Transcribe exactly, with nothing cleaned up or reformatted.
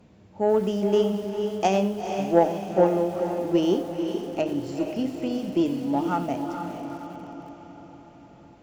Ho Lee Ling and Wong Holo Wei and Zulkifli bin Mohamed.